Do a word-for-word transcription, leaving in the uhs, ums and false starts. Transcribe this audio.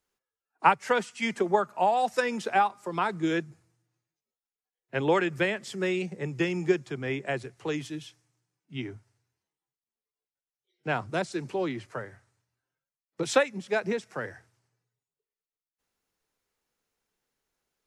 I trust you to work all things out for my good. And Lord, advance me and deem good to me as it pleases you. Now, that's the employee's prayer. But Satan's got his prayer.